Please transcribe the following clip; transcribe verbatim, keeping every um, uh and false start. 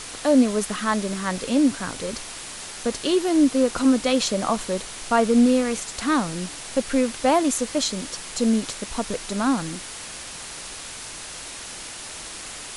only was the hand-in-hand inn crowded, but even the accommodation offered by the nearest town had proved barely sufficient to meet the public demand.